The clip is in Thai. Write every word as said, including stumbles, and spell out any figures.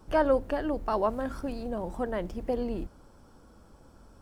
แกรู้แกรู้เปล่าว่ามันคืออีน้องคนนั้นที่เป็นหลี